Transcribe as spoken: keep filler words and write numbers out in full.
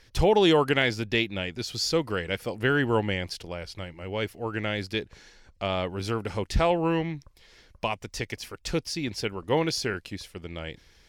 totally organized the date night. This was so great. I felt very romanced last night. My wife organized it, uh, reserved a hotel room, bought the tickets for Tootsie, and said, we're going to Syracuse for the night.